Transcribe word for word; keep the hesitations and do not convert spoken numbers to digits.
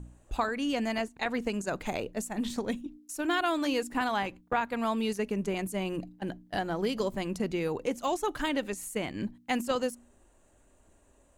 party, and then as everything's okay, essentially. So not only is kind of like rock and roll music and dancing an, an illegal thing to do, it's also kind of a sin. And so this